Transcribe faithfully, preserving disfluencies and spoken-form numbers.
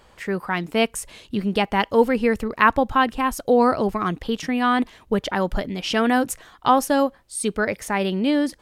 True Crime Fix. You can get that over here through Apple Podcasts or over on Patreon, which I will put in the show notes. Also, super exciting news.